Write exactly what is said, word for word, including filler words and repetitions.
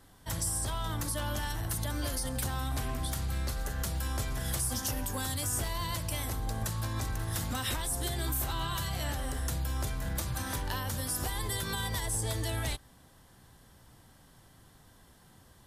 As songs are left, I'm losing count. Since June twenty-second, my heart's been on fire. I've been spending my nights in the rain.